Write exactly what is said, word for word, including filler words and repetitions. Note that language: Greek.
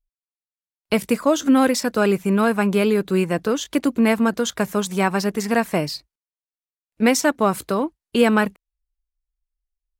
Ευτυχώς γνώρισα το αληθινό Ευαγγέλιο του ύδατος και του πνεύματος καθώς διάβαζα τις Γραφές. Μέσα από αυτό, η αμαρτία